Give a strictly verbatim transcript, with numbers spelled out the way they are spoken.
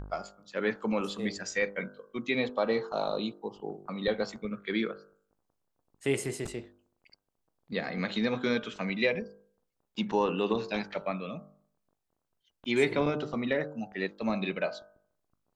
casa, o sea, ves cómo los zombies sí. se acercan. ¿Tú tienes pareja, hijos o familiar casi con los que vivas? Sí, sí, sí, sí. Ya, imaginemos que uno de tus familiares, tipo, los dos están escapando, ¿no? Y ves sí. que a uno de tus familiares como que le toman del brazo.